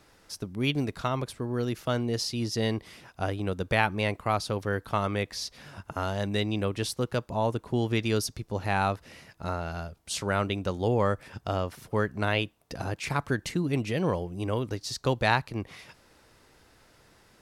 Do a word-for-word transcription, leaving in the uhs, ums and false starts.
The reading the comics were really fun this season. Uh, you know, the Batman crossover comics, uh, and then you know just look up all the cool videos that people have uh, surrounding the lore of Fortnite uh, Chapter Two in general. You know, let's just go back and